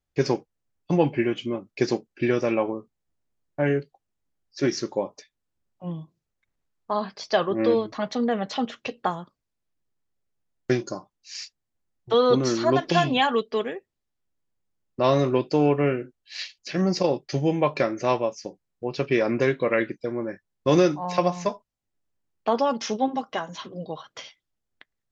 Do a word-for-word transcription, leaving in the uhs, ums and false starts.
계속 한 번 빌려주면 계속 빌려달라고 할 수 있을 것 같아. 응. 아, 진짜 로또 음, 당첨되면 참 좋겠다. 그러니까 너 오늘 사는 로또, 편이야, 로또를? 나는 로또를 살면서 두 번밖에 안 사봤어. 어차피 안 될 걸 알기 때문에. 너는 어, 사봤어? 나도 한 두 번밖에 안 사본 것 같아.